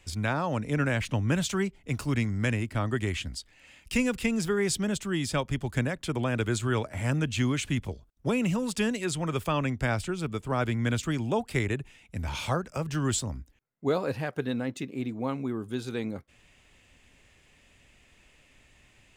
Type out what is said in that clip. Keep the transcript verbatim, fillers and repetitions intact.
is now an international ministry, including many congregations. King of Kings various ministries help people connect to the land of Israel and the Jewish people. Wayne Hilsden is one of the founding pastors of the thriving ministry located in the heart of Jerusalem. Well, it happened in nineteen eighty-one. We were visiting a